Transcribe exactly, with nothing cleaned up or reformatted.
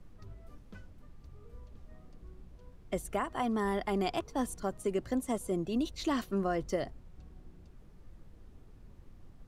Es gab einmal eine etwas trotzige Prinzessin, die nicht schlafen wollte.